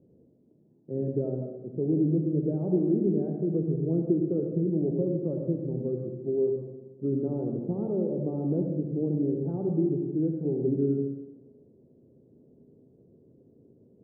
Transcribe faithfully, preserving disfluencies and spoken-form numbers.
And, uh, and so we'll be looking at that. I'll be reading actually verses one through thirteen, but we'll focus our attention on verses four through nine. And the title of my message this morning is How to Be the Spiritual Leader